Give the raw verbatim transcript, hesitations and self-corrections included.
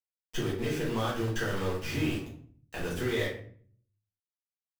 to ignition module terminal G and the three X